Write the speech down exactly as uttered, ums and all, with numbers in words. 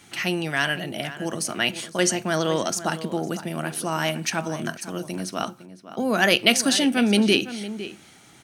hanging around at an airport or something. Always take my little uh, spiky ball with me when I fly and travel and that sort of thing as well. Alrighty, next question from Mindy.